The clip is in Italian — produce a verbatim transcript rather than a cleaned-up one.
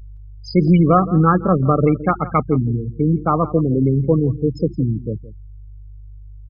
Seguiva un'altra sbarretta a capolino, che indicava come l'elenco non fosse finito.